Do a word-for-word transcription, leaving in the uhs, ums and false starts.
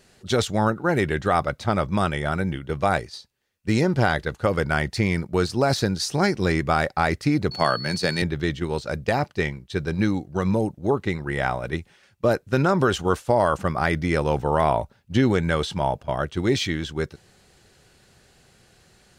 just weren't ready to drop a ton of money on a new device. The impact of COVID nineteen was lessened slightly by I T departments and individuals adapting to the new remote working reality, but the numbers were far from ideal overall, due in no small part to issues with